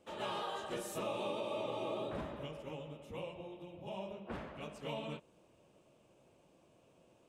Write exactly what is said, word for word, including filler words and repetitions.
The soul. God's gonna trouble the water. God's gonna